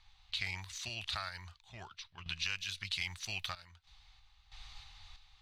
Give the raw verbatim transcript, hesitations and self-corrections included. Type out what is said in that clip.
came full-time courts, where the judges became full-time